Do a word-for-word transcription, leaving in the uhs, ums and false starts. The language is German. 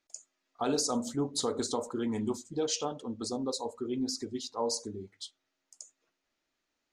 Alles am Flugzeug ist auf geringen Luftwiderstand und besonders auf geringes Gewicht ausgelegt.